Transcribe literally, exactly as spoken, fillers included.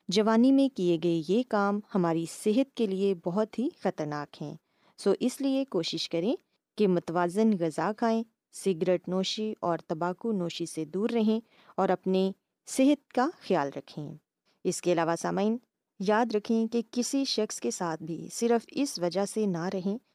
جوانی میں کیے گئے یہ کام ہماری صحت کے لیے بہت ہی خطرناک ہیں، سو اس لیے کوشش کریں کہ متوازن غذا کھائیں، سگریٹ نوشی اور تمباکو نوشی سے دور رہیں اور اپنے صحت کا خیال رکھیں۔ اس کے علاوہ سامعین، یاد رکھیں کہ کسی شخص کے ساتھ بھی صرف اس وجہ سے نہ رہیں